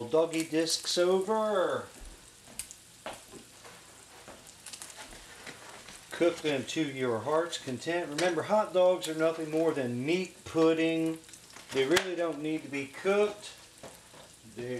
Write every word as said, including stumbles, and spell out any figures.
Doggy discs over. Cook them to your heart's content. Remember, hot dogs are nothing more than meat pudding. They really don't need to be cooked. They